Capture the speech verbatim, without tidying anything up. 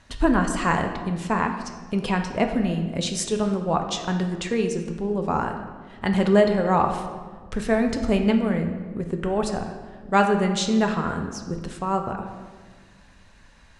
Tpanas had, in fact, encountered Eponine as she stood on the watch under the trees of the boulevard, and had led her off, preferring to play Nemorin with the daughter rather than Schinderhannes with the father.